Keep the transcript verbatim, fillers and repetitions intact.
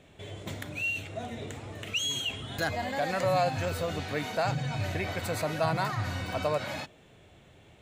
ಕನ್ನಡ ರಾಜ್ಯೋತ್ಸವದ ಪ್ರಯುಕ್ತ ಶ್ರೀಕೃಷ್ಣ ಸಂಧಾನ ಅಥವಾ